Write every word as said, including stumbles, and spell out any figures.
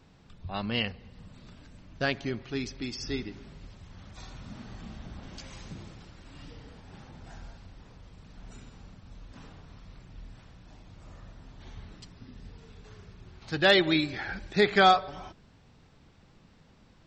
Amen. Thank you, and please be seated. Today we pick up